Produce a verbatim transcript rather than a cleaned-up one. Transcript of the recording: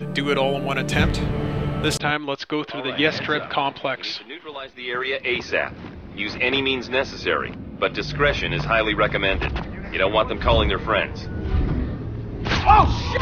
Do it all in one attempt. This time, let's go through the Yestreb complex. You need to neutralize the area ASAP. Use any means necessary, but discretion is highly recommended. You don't want them calling their friends. Oh, shit!